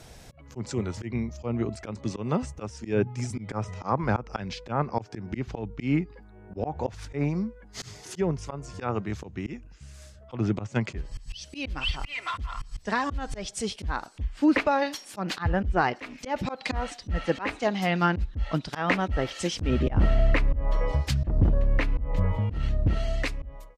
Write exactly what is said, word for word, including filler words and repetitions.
Funktion. Deswegen freuen wir uns ganz besonders, dass wir diesen Gast haben. Er hat einen Stern auf dem B V B Walk of Fame, vierundzwanzig Jahre B V B. Hallo Sebastian Kehl. Spielmacher. dreihundertsechzig Grad. Fußball von allen Seiten. Der Podcast mit Sebastian Hellmann und dreihundertsechzig Media.